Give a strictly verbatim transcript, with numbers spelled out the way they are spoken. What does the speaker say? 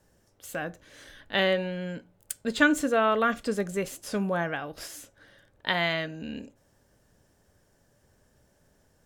said, um, the chances are life does exist somewhere else. Um,